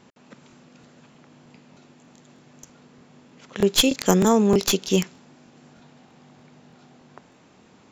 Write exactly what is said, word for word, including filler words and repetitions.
включить канал мультики